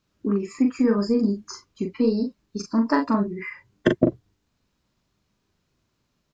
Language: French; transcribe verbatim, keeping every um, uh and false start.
où les futures élites du pays y sont attendues.